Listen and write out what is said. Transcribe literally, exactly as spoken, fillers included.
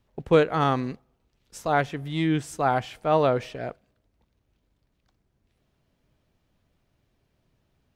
we'll put um, slash view slash fellowship.